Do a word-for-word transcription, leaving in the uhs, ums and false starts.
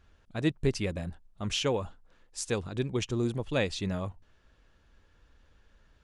I did pity her then, I'm sure. Still, I didn't wish to lose my place, you know.